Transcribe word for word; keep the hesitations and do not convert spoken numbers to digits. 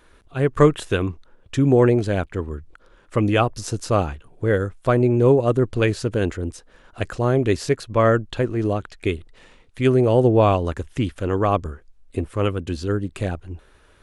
I approached them two mornings afterward from the opposite side, where, finding no other place of entrance, I climbed a six-barred, tightly locked gate, feeling all the while like a thief and a robber in front of a deserted cabin.